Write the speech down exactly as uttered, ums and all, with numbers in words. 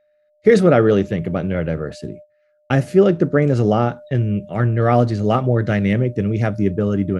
Here's what I really think about neurodiversity. I feel like the brain is a lot, and our neurology is a lot more dynamic than we have the ability to